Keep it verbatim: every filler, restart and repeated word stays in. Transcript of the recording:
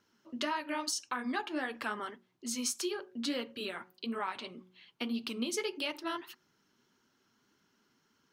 Diagrams are not very common, they still do appear in writing, and you can easily get one